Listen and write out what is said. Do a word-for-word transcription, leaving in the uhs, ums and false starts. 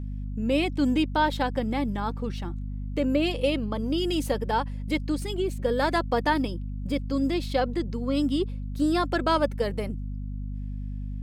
में तुं'दी भाशा कन्नै नाखुश आं ते में एह् मन्नी निं सकदा जे तुसें गी इस गल्ला दा पता नेईं जे तुं'दे शब्द दुएं गी कि'यां प्रभावत करदे न।